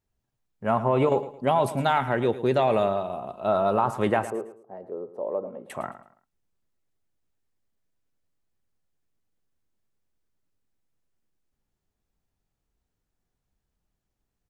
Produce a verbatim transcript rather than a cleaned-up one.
然后又然后从那儿又回到了呃拉斯维加斯，哎，就走了这么一圈。